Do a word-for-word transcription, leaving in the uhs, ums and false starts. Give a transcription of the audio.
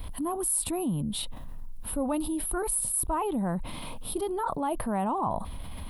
and that was strange, for when he first spied her, he did not like her at all.